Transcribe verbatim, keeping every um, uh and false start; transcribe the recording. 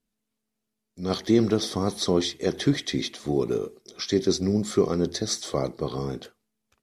Nachdem das Fahrzeug ertüchtigt wurde, steht es nun für eine Testfahrt bereit.